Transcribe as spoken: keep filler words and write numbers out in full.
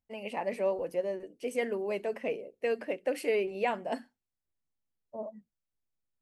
那个啥的时候，我觉得这些卤味都可以，都可以，都是一样的。哦